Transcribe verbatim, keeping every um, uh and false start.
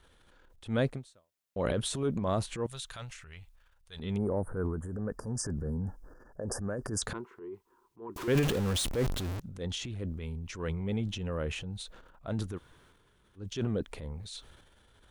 to make himself more absolute master of his country than any of her legitimate kings had been, and to make his country more dreaded and respected than she had been during many generations under the legitimate kings.